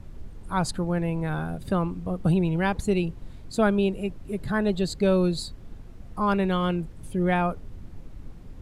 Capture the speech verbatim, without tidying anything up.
Oscar-winning uh, film Bohemian Rhapsody. So I mean, it it kind of just goes on and on throughout